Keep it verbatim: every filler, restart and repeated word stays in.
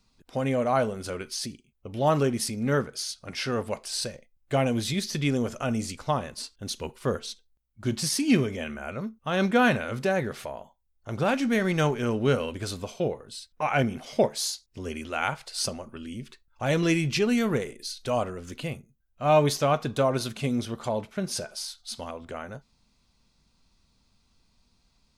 pointing out islands out at sea. The blonde lady seemed nervous, unsure of what to say. Gyna was used to dealing with uneasy clients, and spoke first. "Good to see you again, madam. I am Gyna of Daggerfall. I'm glad you bear me no ill will because of the whores. I mean horse," the lady laughed, somewhat relieved. "I am Lady Gilia Reyes, daughter of the king." "I always thought that daughters of kings were called princess," smiled Gyna.